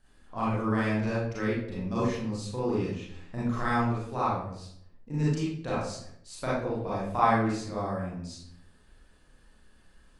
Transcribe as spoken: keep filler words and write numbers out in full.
On a veranda draped in motionless foliage and crowned with flowers, in the deep dusk speckled by fiery cigar ends,